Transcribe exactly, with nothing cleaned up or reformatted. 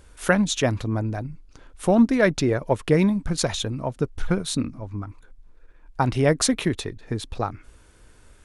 French gentlemen, then, formed the idea of gaining possession of the person of Monk, and he executed his plan.